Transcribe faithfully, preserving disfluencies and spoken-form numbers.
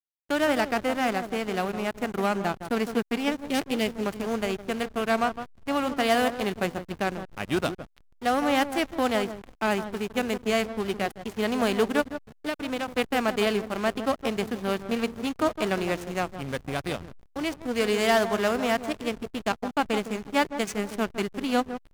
de la Cátedra de la Sede de la O M H en Ruanda, sobre su experiencia en la decimosegunda edición del programa de voluntariado en el país africano. Ayuda. La O M H pone a, dis a disposición de entidades públicas y sin ánimo de lucro la primera oferta de material informático en desuso dos mil veinticinco en la universidad. Investigación. Un estudio liderado por la O M H identifica un papel esencial del sensor del frío